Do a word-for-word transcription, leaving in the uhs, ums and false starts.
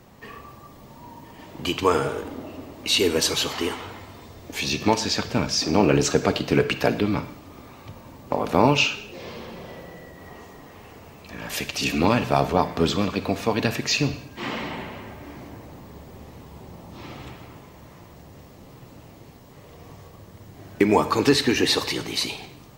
Dites-moi, si elle va s'en sortir? Physiquement, c'est certain. Sinon, on ne la laisserait pas quitter l'hôpital demain. En revanche, effectivement, elle va avoir besoin de réconfort et d'affection. Et moi, quand est-ce que je vais sortir d'ici?